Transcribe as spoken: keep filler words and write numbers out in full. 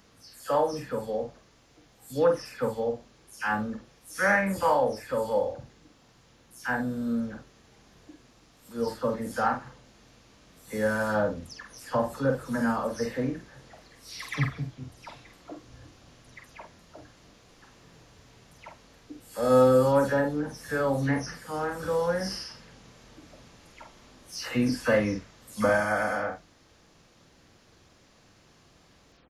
stone shovel, wood shovel, and rainbow shovel. And we also did that. The uh, chocolate coming out of the teeth. Uh, then, till next time, guys. Keep safe. Bye.